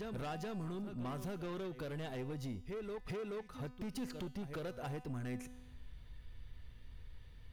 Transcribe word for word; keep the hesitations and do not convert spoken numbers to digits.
राजा म्हणून माझा गौरव करण्याऐवजी हे लोक हे लोक हत्तीची स्तुती करत आहेत म्हणायचे.